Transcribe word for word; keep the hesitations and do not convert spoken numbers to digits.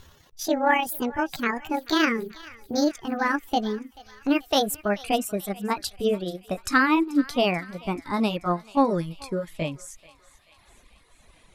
She wore a simple calico gown, neat and well-fitting, and her face bore traces of much beauty that time and care had been unable wholly to efface.